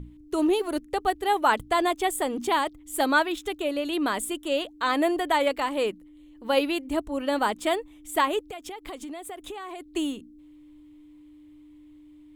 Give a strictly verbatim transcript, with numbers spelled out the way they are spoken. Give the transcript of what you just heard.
तुम्ही वृत्तपत्र वाटतानाच्या संचात समाविष्ट केलेली मासिके आनंददायक आहेत. वैविध्यपूर्ण वाचन साहित्याच्या खजिन्यासारखी आहेत ती.